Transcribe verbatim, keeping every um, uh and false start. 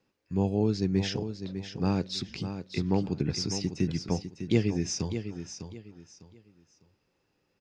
Morose et méchante, Mahatsuki est membre de la Société du Pan iridescent.